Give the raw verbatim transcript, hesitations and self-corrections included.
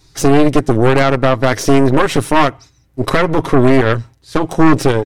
So we need to get the word out about vaccines. Moshe Fark, incredible career. So cool to